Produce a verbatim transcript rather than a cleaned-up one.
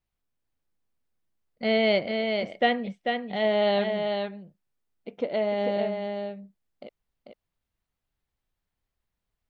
آه آه استني استني آم آم ك آم آم